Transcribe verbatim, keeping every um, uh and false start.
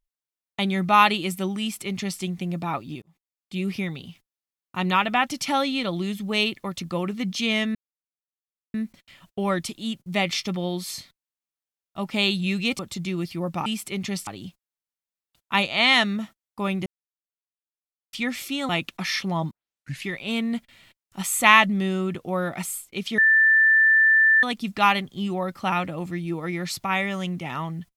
and your body is the least interesting thing about you. Do you hear me? I'm not about to tell you to lose weight or to go to the gym or to eat vegetables. Okay, you get what to do with your body. Least interesting. I am going to, if you're feeling like a schlump, if you're in a sad mood, or a, if you're like you've got an Eeyore cloud over you, or you're spiraling down,